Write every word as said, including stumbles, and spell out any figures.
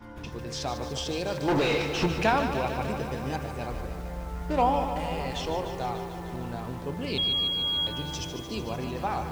del sabato sera, dove sul campo la partita è terminata zero a zero, però è sorta una, un problema. Il giudice sportivo ha rilevato